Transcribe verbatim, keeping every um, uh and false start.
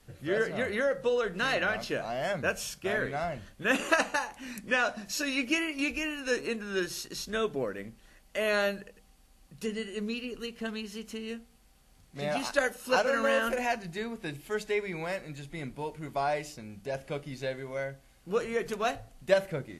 You're you're you're at Bullard Knight, aren't you? I am. That's scary. Now, so you get it, you get into the into the snowboarding, and did it immediately come easy to you? Man, did you start flipping around? I don't know around? if it had to do with the first day we went and just being bulletproof ice and death cookies everywhere. What? You to what? Death cookies.